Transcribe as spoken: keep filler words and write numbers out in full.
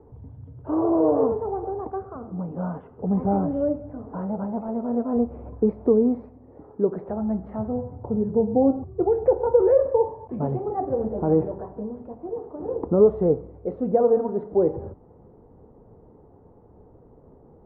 ¡Oh! Estamos aguantando la caja. Oh my gosh, oh my gosh. Esto. Vale, vale, vale, vale, vale. Esto es lo que estaba enganchado con el bombón. ¡Hemos cazado el elfo! Vale. Tengo una pregunta. A ver. ¿Lo que hacemos? ¿Qué hacemos con él? No lo sé. Eso ya lo veremos después.